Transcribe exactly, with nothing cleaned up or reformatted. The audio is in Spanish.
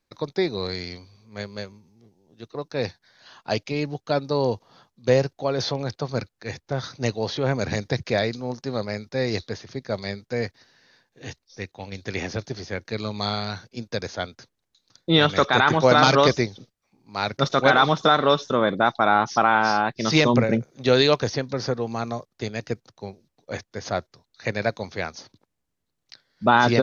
contigo y me, me, yo creo que hay que ir buscando ver cuáles son estos, estos negocios emergentes que hay últimamente y específicamente este, con inteligencia artificial, que es lo más interesante. Y nos tocará este mostrar marketing. Rostro. Marketing. Nos tocará bueno, mostrar rostro, ¿verdad? Para, para que nos siempre, compren. Yo digo que siempre el ser humano tiene que, este, exacto, genera confianza. Va, siempre